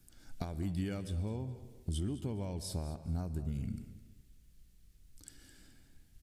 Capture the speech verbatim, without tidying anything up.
A vidiac ho, zľutoval sa nad ním.